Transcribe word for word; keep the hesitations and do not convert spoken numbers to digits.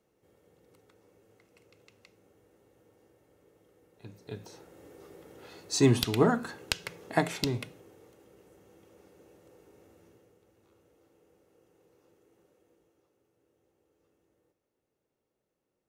It, it seems to work, actually.